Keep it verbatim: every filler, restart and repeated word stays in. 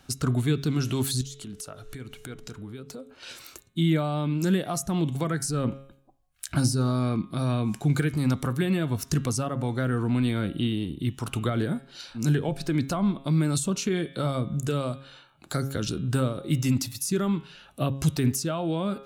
с търговията между физически лица, peer-to-peer търговията. И а, нали, аз там отговарях за, за а, конкретни направления в три пазара, България, Румъния и, и Португалия. Нали, опита ми там ме насочи а, да, как да кажа, да идентифицирам а, потенциала